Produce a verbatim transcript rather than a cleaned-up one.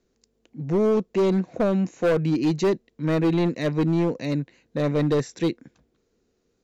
Bo Tien Home for the Aged Merryn Avenue and Lavender Street